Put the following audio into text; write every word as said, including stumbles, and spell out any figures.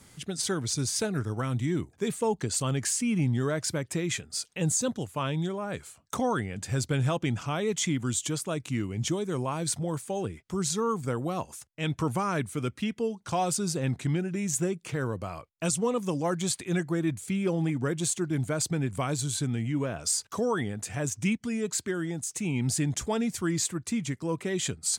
Management services centered around you. They focus on exceeding your expectations and simplifying your life. Corient has been helping high achievers just like you enjoy their lives more fully, preserve their wealth, and provide for the people, causes, and communities they care about. As one of the largest integrated fee-only registered investment advisors in the U S, Corient has deeply experienced teams in twenty-three strategic locations.